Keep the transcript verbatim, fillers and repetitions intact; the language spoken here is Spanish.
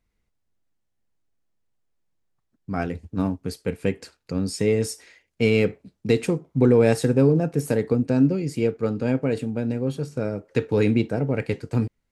Vale, no, pues perfecto. Entonces, eh, de hecho, bo- lo voy a hacer de una, te estaré contando y si de pronto me parece un buen negocio, hasta te puedo invitar para que tú también.